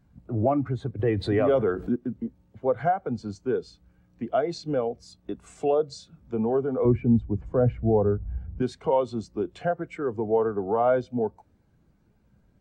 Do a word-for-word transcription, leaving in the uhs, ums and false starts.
One precipitates the, the other. other. What happens is this. The ice melts, it floods the northern oceans with fresh water. This causes the temperature of the water to rise more